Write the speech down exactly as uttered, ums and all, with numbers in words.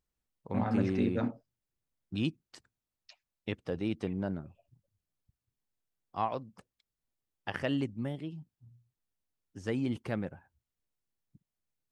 قمت وعملت ايه بقى؟ جيت ابتديت ان انا اقعد اخلي دماغي زي الكاميرا.